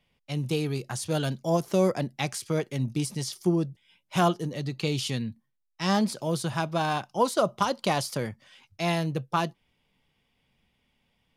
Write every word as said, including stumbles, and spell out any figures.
and dairy, as well an author, an expert in business, food, health, and education, and also have a also a podcaster. And the pod